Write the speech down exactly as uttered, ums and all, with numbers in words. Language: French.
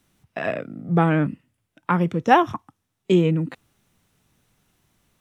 euh, ben, Harry Potter. Et donc,